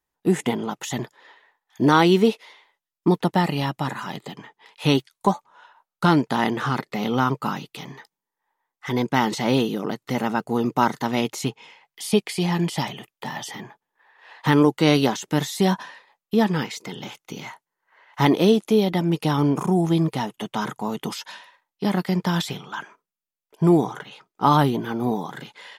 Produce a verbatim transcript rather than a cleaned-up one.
Yhden lapsen. Naivi, mutta pärjää parhaiten. Heikko, kantaen harteillaan kaiken. Hänen päänsä ei ole terävä kuin partaveitsi, siksi hän säilyttää sen. Hän lukee Jaspersia ja naistenlehtiä. Hän ei tiedä, mikä on ruuvin käyttötarkoitus, ja rakentaa sillan. Nuori, aina nuori,